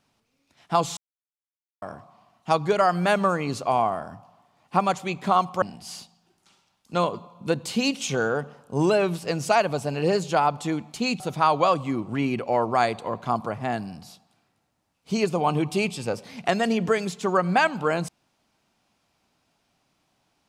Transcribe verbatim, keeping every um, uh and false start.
how smart we are, how good our memories are, how much we comprehend. No, the teacher lives inside of us, and it is his job to teach us of how well you read or write or comprehend. He is the one who teaches us. And then he brings to remembrance